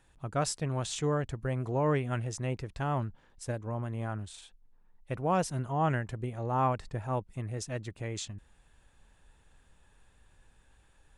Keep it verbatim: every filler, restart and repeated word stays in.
Augustine was sure to bring glory on his native town, said Romanianus. It was an honor to be allowed to help in his education.